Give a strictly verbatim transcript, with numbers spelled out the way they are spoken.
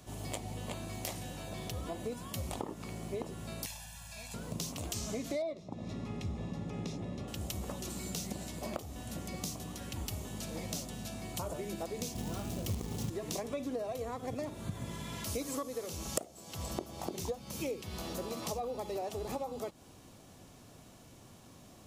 Please. Hit. Hit it. हाथ अभी अभी भी जब फ्रंट पे क्यों ले रहा है? यहाँ करना है। खींच इसको अपनी तरफ। हवा को काटेगा तो हवा को काट